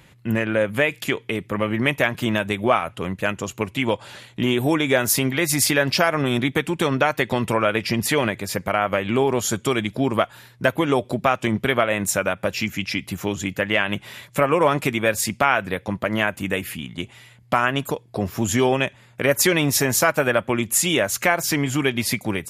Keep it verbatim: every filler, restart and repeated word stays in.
Nel vecchio e probabilmente anche inadeguato impianto sportivo, gli hooligans inglesi si lanciarono in ripetute ondate contro la recinzione che separava il loro settore di curva da quello occupato in prevalenza da pacifici tifosi italiani, fra loro anche diversi padri accompagnati dai figli. Panico, confusione, reazione insensata della polizia, scarse misure di sicurezza.